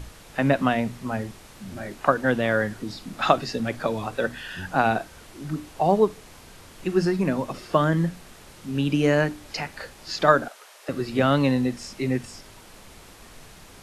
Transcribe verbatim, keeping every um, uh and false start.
I met my my my partner there, and who's obviously my co-author. Uh, we, all of it was a you know a fun media tech startup that was young and in its in its